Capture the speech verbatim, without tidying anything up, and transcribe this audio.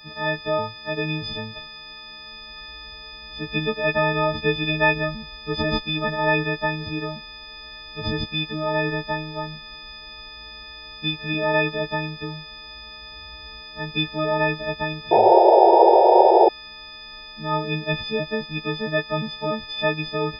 So if we look at our raw scheduling diagram, this has P one arrived at time zero, this is P two arrived at time one, P three arrived at time two, and P four arrived at time three. Now in F C F S, the person that comes first shall be served